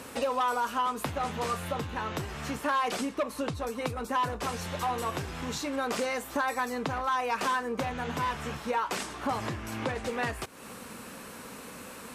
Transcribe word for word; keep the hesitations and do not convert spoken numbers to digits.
이게 wanna harm stuff for some time 시사의 뒤통수쳐 이건 다른 방식의 언어 구십 년대 스타일과는 달라야 하는데 난 하지야 huh, spread the mess